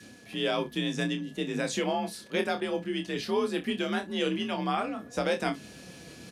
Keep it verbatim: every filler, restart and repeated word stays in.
puis à obtenir des indemnités des assurances, rétablir au plus vite les choses, et puis de maintenir une vie normale. Ça va être un